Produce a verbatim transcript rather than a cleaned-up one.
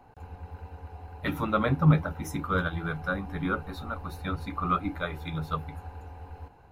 El fundamento metafísico de la libertad interior es una cuestión psicológica y filosófica.